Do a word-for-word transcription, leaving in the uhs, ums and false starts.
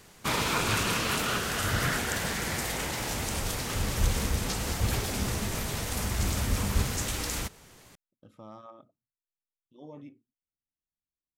فهو دي